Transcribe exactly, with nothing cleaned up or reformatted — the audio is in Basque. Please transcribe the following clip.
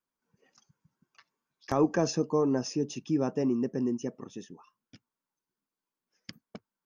Kaukasoko nazio txiki baten independentzia prozesua.